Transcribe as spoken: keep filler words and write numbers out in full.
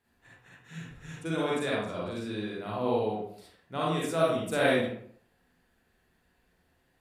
真的会这样子哦，就是然后然后你也知道你在